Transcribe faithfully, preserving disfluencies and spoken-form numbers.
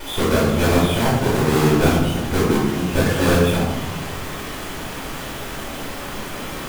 sur la dimension pour les articles depuis sa création.